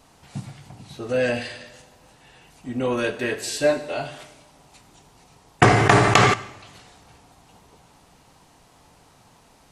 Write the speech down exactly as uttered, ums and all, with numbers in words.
So there, you know they're dead center.